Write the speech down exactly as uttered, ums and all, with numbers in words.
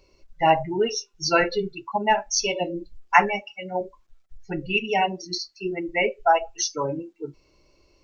Dadurch sollten die kommerzielle Anerkennung von Debian-Systemen weltweit beschleunigt und